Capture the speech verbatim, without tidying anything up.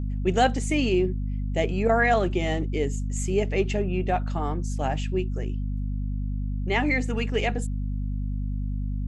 We'd love to see you. That U R L again is cfhou.com slash weekly. Now here's the weekly episode.